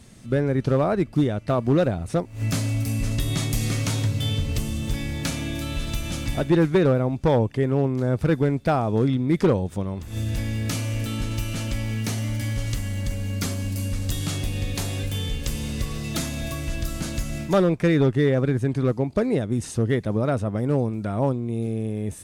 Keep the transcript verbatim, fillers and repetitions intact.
Ben ritrovati qui a Tabula Rasa. A dire il vero era un po' che non frequentavo il microfono. Ma non credo che avrete sentito la compagnia, visto che Tabula Rasa va in onda ogni